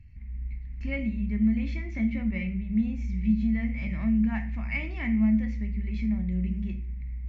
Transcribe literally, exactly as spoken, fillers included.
Clearly, the Malaysian Central Bank remains vigilant and on guard for any unwanted speculation on the ringgit.